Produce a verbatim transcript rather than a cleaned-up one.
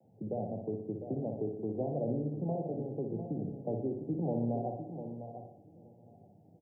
Да, находится фильм, находится жанр. Они не снимают один и тот же фильм. Каждый фильм, он на